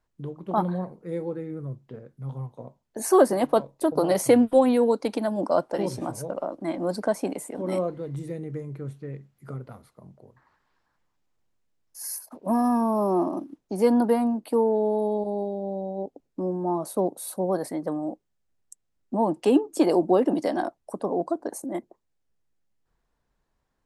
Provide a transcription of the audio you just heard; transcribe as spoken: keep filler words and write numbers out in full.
独特のもの、英語で言うのってなかなかそうですね。やっぱちょっとね、専門用語的なものがあったりしますからね、難しいですよね。これは事前に勉強していかれたんですか、向こう。うん。事前の勉強もまあそう、そうですね。でも、もう現地で覚えるみたいなことが多かったですね。